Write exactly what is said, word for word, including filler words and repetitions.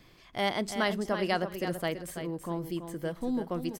Uh, antes de mais, muito obrigada por ter aceito o convite da Rumo, o convite